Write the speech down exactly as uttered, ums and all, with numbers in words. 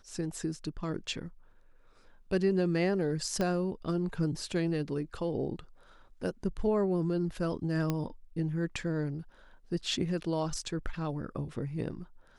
since his departure, but in a manner so unconstrainedly cold that the poor woman felt now, in her turn, that she had lost her power over him,